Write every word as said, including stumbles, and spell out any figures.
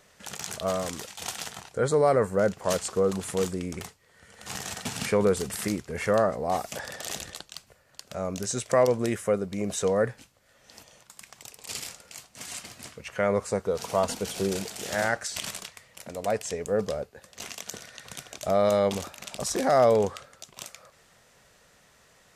Um, there's a lot of red parts going for the shoulders and feet. There sure are a lot. Um, this is probably for the beam sword, which kind of looks like a cross between the axe and the lightsaber, but um, I'll see how